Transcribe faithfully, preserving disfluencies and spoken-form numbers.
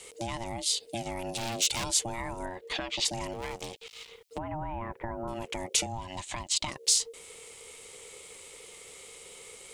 The others, either engaged elsewhere or consciously unworthy, went away after a moment or two on the front steps.